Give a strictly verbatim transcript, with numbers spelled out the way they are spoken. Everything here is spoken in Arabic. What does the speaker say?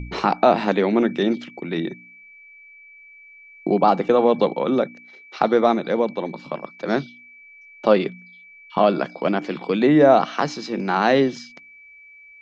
محققها اليومين الجايين في الكلية. وبعد كده برضه بقول لك حابب اعمل ايه برضه لما اتخرج. تمام. طيب، هقول لك وانا في الكلية حاسس ان عايز